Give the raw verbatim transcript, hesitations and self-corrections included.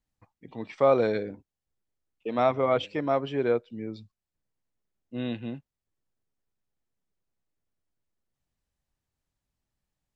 E como que fala? É, queimava, eu acho que queimava direto mesmo. Uhum.